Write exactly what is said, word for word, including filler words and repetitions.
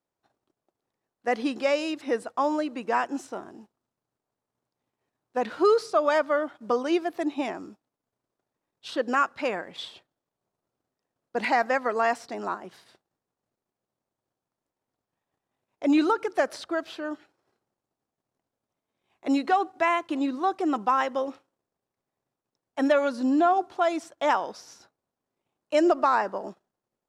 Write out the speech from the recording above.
that he gave his only begotten Son, that whosoever believeth in him should not perish, but have everlasting life. And you look at that scripture, and you go back and you look in the Bible, and there was no place else in the Bible